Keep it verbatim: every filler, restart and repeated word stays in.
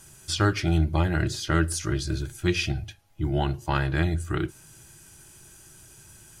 Searching in binary search trees is efficient. You won't find any fruit.